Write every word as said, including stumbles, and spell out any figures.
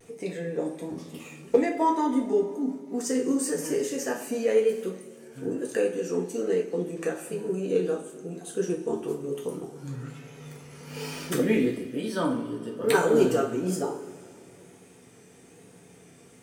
C'est que je l'ai entendu. Mais pas entendu beaucoup. Ou c'est, ou c'est, c'est chez sa fille à Eletto. Oui, parce qu'elle était gentille, on avait pris du café. Oui, et là, oui, parce que je ne l'ai pas entendu autrement. Lui, il était paysan, il était pas. Ah oui, il était un paysan.